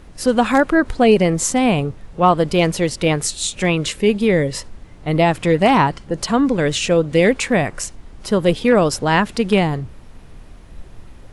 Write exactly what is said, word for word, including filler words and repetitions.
So the harper played and sang, while the dancers danced strange figures, and after that the tumblers showed their tricks, till the heroes laughed again.